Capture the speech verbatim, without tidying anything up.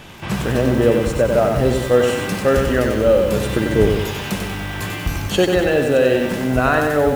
for him to be able to step out his first first year on the road. That's pretty cool. Chicken is a nine-year-old